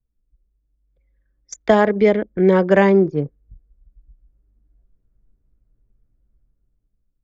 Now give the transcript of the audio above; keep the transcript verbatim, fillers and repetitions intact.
старбер на гранде